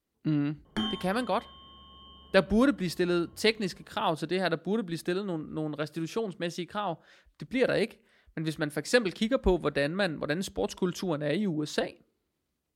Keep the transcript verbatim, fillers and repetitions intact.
Mm. Det kan man godt. Der burde blive stillet tekniske krav til det her. Der burde blive stillet nogle, nogle restitutionsmæssige krav. Det bliver der ikke. Men hvis man for eksempel kigger på, hvordan, man, hvordan sportskulturen er i U S A,